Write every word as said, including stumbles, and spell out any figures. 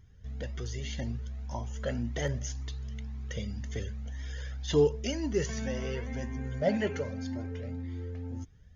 deposition of condensed thin film. So in this way, with magnetron sputtering,